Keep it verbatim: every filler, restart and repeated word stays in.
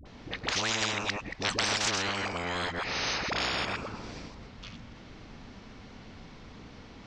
cleaning the bathroom or